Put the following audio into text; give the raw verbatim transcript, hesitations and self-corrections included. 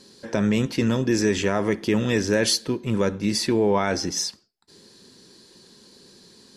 Certamente não desejava que um exército invadisse o oásis.